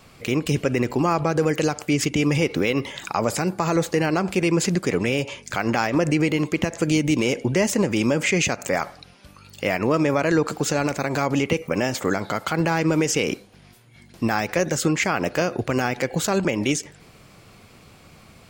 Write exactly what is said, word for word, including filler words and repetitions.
කින් කිහිප දෙනෙකුම ආබාධවලට ලක් වී සිටීම හේතුවෙන් අවසන් පහළොස් දෙනා නම් කිරීම සිදු කෙරුණේ කණ්ඩායම දිවෙඩෙන් පිටත්ව ගිය දිනේ උදෑසන වීම විශේෂත්වයක්. ඒ අනුව මෙවර ලෝක කුසලාන තරඟාවලියට එක්වන ශ්‍රී ලංකා කණ්ඩායම මෙසේයි. නායක දසුන් ශානක, උපනායක කුසල් මෙන්ඩිස්,